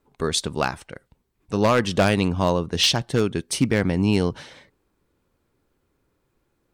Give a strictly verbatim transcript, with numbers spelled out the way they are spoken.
burst of laughter. The large dining hall of the Château de Thibermesnil